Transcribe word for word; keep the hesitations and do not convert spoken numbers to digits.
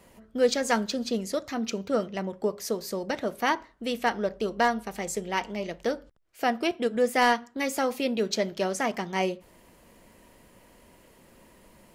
Người cho rằng chương trình rút thăm trúng thưởng là một cuộc xổ số bất hợp pháp, vi phạm luật tiểu bang và phải dừng lại ngay lập tức. Phán quyết được đưa ra ngay sau phiên điều trần kéo dài cả ngày.